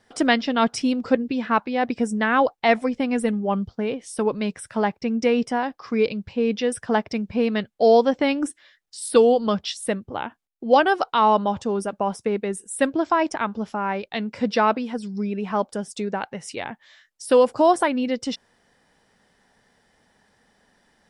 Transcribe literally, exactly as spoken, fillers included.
To mention, our team couldn't be happier because now everything is in one place. So it makes collecting data, creating pages, collecting payment, all the things so much simpler. One of our mottos at Boss Babe is simplify to amplify, and Kajabi has really helped us do that this year. So of course I needed to